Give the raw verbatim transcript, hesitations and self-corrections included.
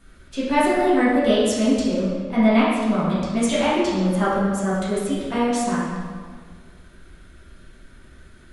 She presently heard the gate swing to, and the next moment Mister Egerton was helping himself to a seat by her side.